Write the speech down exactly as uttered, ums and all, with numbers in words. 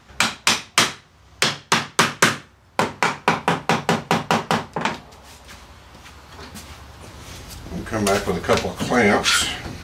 Come back with a couple of clamps.